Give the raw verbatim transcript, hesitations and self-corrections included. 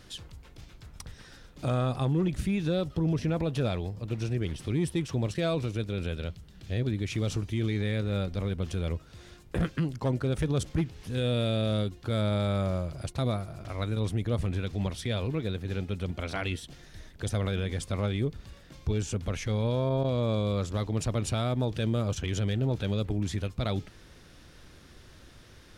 Uh, amb l'únic fi de promocionar Platja d'Aro a tots els nivells, turístics, comercials, etcètera, etcètera. Eh? Vull dir que així va sortir la idea de, de Ràdio Platja d'Aro. Com que de fet l'esperit eh, que estava a darrere dels micròfons era comercial, perquè de fet eren tots empresaris que estaven darrere d'aquesta ràdio, pues per això es va començar a pensar amb el tema, seriosament, amb el tema de publicitat per out.